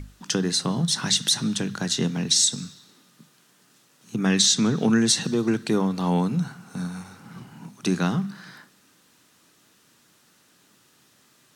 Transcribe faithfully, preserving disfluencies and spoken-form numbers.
육 절에서 사십삼 절까지의 말씀, 이 말씀을 오늘 새벽을 깨어 나온 우리가